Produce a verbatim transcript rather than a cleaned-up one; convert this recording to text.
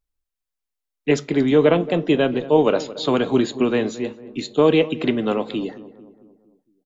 Escribió gran cantidad de obras sobre jurisprudencia, historia y criminología.